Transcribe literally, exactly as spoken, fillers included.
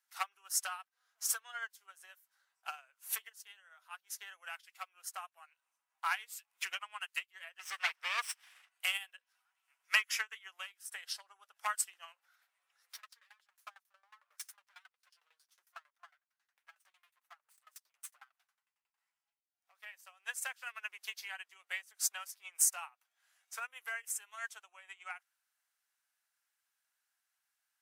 come to a stop, similar to as if a figure skater or a hockey skater would actually come to a stop on ice. You're going to want to dig your edges in like this and make sure that your legs stay shoulder width apart so you don't catch your edge and fall forward or slow down because your legs are too far apart. That's going to make a proper snow skiing stop. Okay, so in this section I'm going to be teaching you how to do a basic snow skiing stop. It's going to be very similar to the way that you act.